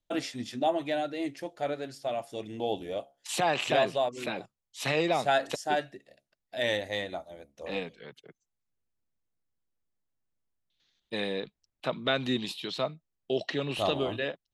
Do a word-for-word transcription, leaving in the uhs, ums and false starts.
işin içinde ama genelde en çok Karadeniz taraflarında oluyor. Sel, sel, Biraz daha böyle sel. Seylan. Sel, sel, e, heyelan evet doğru. Evet, evet, evet. Ee, tam ben diyeyim istiyorsan. Okyanusta tamam. böyle